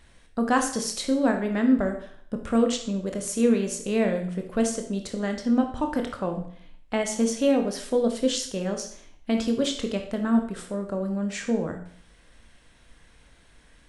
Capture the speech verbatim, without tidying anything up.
Augustus too, I remember, approached me with a serious air and requested me to lend him a pocket comb, as his hair was full of fish scales and he wished to get them out before going on shore.